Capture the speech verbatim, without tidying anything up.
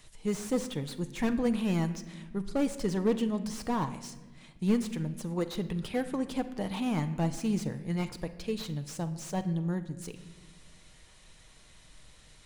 His sisters, with trembling hands, replaced his original disguise, the instruments of which had been carefully kept at hand by Caesar in expectation of some sudden emergency.